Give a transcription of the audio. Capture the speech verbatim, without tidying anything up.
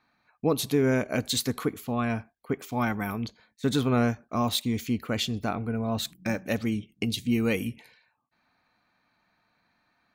want to do a, a just a quick fire quick fire round. So I just want to ask you a few questions that I'm going to ask uh, every interviewee.